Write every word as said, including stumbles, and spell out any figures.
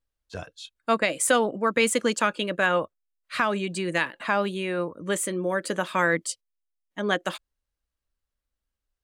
does. Okay. So we're basically talking about how you do that, how you listen more to the heart and let the